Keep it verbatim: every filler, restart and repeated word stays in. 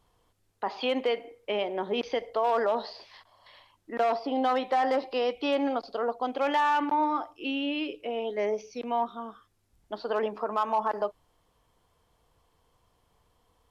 paciente eh, nos dice todos los, los signos vitales que tiene, nosotros los controlamos y eh, le decimos, nosotros le informamos al doctor